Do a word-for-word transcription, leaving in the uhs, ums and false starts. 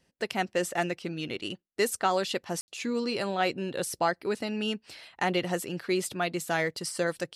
the campus and the community. This scholarship has truly enlightened a spark within me, and it has increased my desire to serve the